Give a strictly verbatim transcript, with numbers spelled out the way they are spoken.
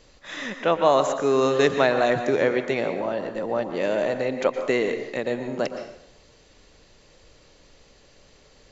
Drop out of school, live my life, do everything I want in that one year, and then dropped it, and then like